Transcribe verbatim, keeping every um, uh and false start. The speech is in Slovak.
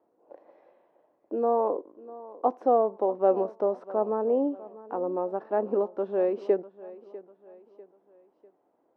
No, oco bol veľmi z toho sklamaný, ale ma zachránilo to, že išiel